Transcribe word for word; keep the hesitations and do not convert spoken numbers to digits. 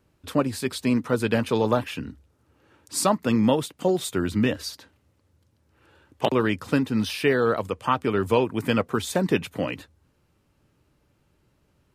twenty sixteen presidential election, something most pollsters missed. Hillary Clinton's share of the popular vote within a percentage point